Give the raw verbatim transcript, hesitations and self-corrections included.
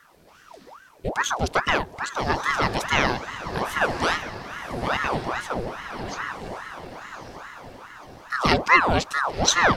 Y por supuesto que está la que está al frente. Y el perro está